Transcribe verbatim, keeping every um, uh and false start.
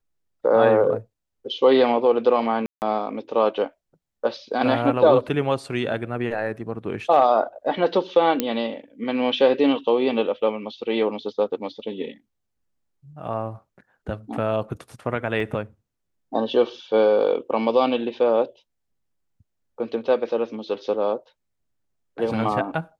ايوه ايوه. فشوية موضوع الدراما عندنا متراجع. بس يعني احنا آه لو بتعرف. قلت لي مصري اجنبي عادي برضو قشطه. اه احنا توب فان يعني، من المشاهدين القويين للأفلام المصرية والمسلسلات المصرية يعني. اه. طب آه. آه كنت بتتفرج على ايه طيب؟ يعني شوف، آه، برمضان اللي فات كنت متابع ثلاث مسلسلات اللي اشغال هم. شقه.